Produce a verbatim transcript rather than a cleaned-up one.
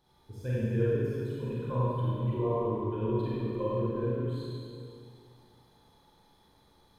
the same differences when it comes to interoperability with other vendors.